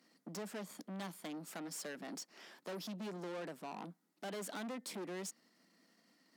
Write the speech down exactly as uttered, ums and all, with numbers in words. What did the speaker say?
differeth nothing from a servant, though he be Lord of all, but is under tutors,